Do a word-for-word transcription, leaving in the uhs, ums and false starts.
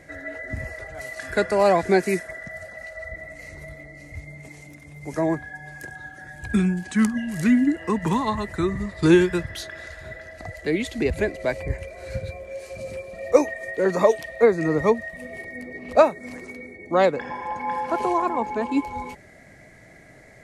Cut the light off, Matthew. We're going into the apocalypse. There used to be a fence back here. Oh, there's a hole. There's another hole. Oh, rabbit. Cut the light off, Matthew.